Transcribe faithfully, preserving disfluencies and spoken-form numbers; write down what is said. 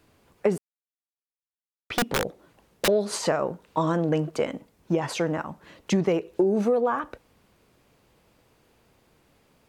Is people also on LinkedIn? Yes or no? Do they overlap